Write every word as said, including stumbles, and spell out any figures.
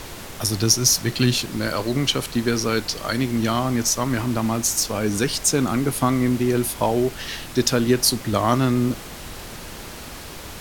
Also, das ist wirklich 'ne Errungenschaft, die wir seit einigen Jahren jetzt haben. Wir haben damals zweisechzehn angefangen im D L V detailliert zu planen.